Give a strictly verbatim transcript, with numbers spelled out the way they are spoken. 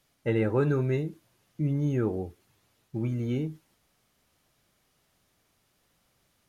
Elle est renommée Unieuro, Willier.